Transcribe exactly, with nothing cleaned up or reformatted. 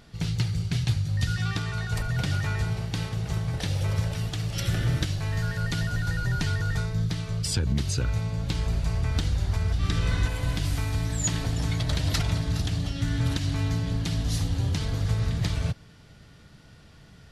Sedmica.